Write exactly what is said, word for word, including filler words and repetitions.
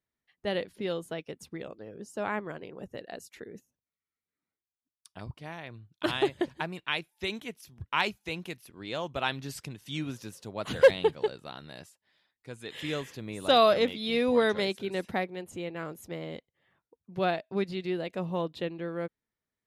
that it feels like it's real news. So I'm running with it as truth. Okay. I I mean, I think it's I think it's real, but I'm just confused as to what their angle is on this. Because it feels to me like so if you were choices. making a pregnancy announcement, what would you do? Like a whole gender